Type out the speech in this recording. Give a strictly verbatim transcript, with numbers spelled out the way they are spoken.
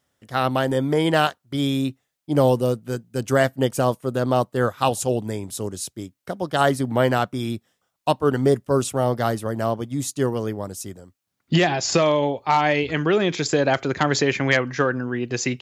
the combine that may not be, you know, the the the draft nicks out for them out there, household names, so to speak. A couple guys who might not be upper to mid first round guys right now, but you still really want to see them. Yeah, so I am really interested after the conversation we had with Jordan Reed to see